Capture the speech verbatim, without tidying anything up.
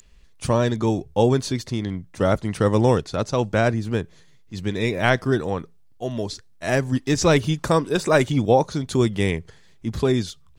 trying to go oh and sixteen and drafting Trevor Lawrence. That's how bad he's been. He's been inaccurate on almost every. It's like he comes. It's like he walks into a game. He plays